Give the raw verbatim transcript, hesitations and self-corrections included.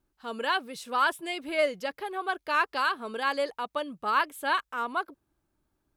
हमरा विश्वास नहि भेल जखन हमर काका हमरा लेल अपन बागसँ आमक